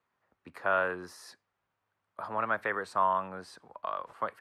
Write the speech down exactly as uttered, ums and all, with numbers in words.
because one of my favorite songs, uh,